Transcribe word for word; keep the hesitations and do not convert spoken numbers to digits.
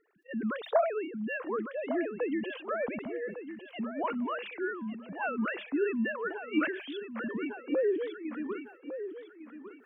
And the mycelium network that you're, that you're describing here, in one mushroom, one mycelium network, each